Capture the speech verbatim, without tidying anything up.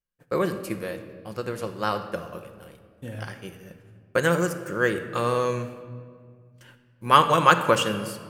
But it wasn't too bad, although there was a loud dog at night. Yeah. I hated it. But no, it was great. Um, my, one of my questions